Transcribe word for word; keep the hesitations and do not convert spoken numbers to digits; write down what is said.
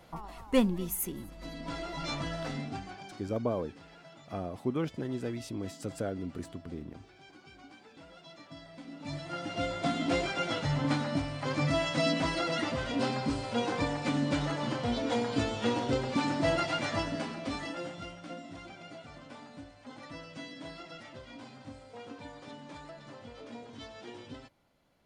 بنویسیم. Забавой. Художественная независимость социальным преступлением.